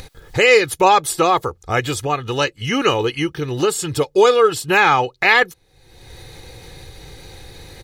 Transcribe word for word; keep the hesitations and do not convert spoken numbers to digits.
Hey, it's Bob Stauffer. I just wanted to let you know that you can listen to Oilers Now ad